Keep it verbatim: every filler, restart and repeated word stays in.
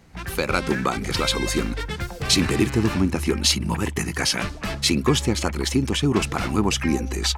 Ferratum Bank es la solución. Sin pedirte documentación, sin moverte de casa. Sin coste hasta trescientos euros para nuevos clientes.